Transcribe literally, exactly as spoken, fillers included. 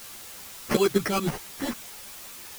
So it becomes